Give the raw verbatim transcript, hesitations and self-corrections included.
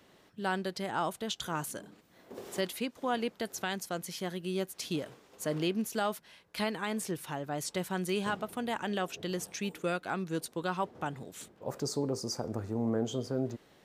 landete er auf der Straße. Seit Februar lebt der zweiundzwanzigjährige jetzt hier. Sein Lebenslauf kein Einzelfall, weiß Stefan Seehaber von der Anlaufstelle Streetwork am Würzburger Hauptbahnhof. Oft ist es so, dass es einfach junge Menschen sind,